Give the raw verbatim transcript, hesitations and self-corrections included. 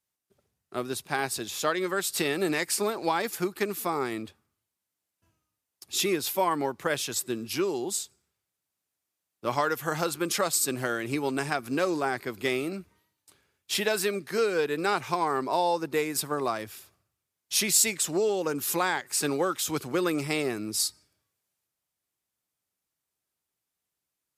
of this passage. Starting in verse ten, an excellent wife who can find? She is far more precious than jewels. The heart of her husband trusts in her, and he will have no lack of gain. She does him good and not harm all the days of her life. She seeks wool and flax and works with willing hands.